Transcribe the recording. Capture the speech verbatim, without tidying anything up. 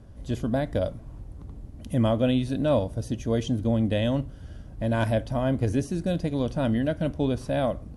just for backup. Am I going to use it? No. If a situation is going down and I have time, because this is going to take a little time. You're not going to pull this out